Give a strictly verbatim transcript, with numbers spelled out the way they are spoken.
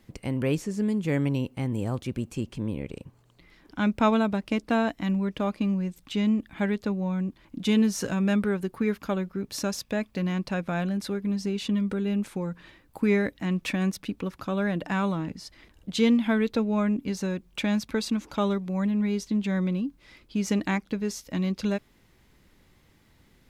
and Racism in Germany and the L G B T Community. I'm Paola Baqueta, and we're talking with Jin Harita-Warren. Jin is a member of the Queer of Color group Suspect, an anti-violence organization in Berlin for queer and trans people of color and allies. Jin Harita-Warren is a trans person of color born and raised in Germany. He's an activist and intellect.